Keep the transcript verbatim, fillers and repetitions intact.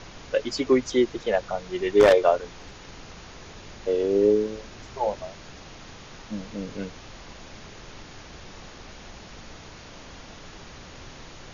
一期一会的な感じで出会いがあるんです。へえ、そうなん。うんうんうん。